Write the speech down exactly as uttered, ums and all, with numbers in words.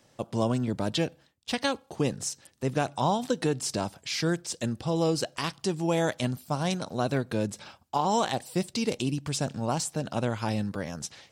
Blowing your budget? Check out Quince. They've got all the good stuff, shirts and polos, activewear, and fine leather goods, all at fifty to eighty percent less than other high-end brands.